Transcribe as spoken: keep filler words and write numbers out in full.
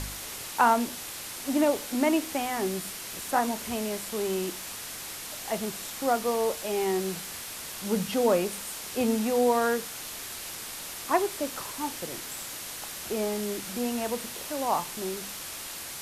Um, you know, many fans simultaneously, I think, struggle and rejoice in your, I would say, confidence in being able to kill off main